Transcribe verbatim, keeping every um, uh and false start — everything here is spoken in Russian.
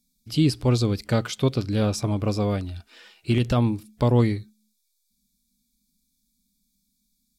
идти использовать как что-то для самообразования. Или там порой